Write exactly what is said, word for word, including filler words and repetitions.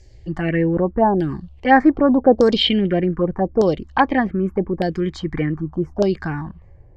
Alimentară Europeană de a fi producători și nu doar importatori, a transmis deputatul Ciprian Titi Stoica.